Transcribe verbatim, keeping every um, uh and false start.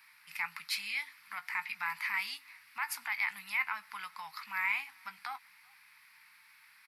ពីកម្ពុជារដ្ឋាភិបាលថៃបានសម្រេចអនុញ្ញាតឲ្យពលករខ្មែរបន្ត